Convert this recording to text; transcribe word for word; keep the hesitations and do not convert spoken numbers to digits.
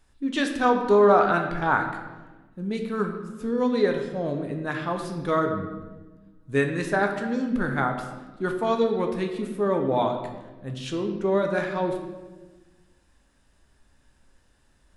You just help Dora unpack and make her thoroughly at home in the house and garden. Then this afternoon, perhaps, your father will take you for a walk and show Dora the house